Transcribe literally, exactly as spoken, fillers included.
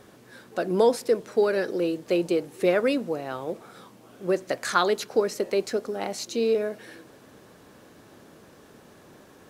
But most importantly, they did very well with the college course that they took last year.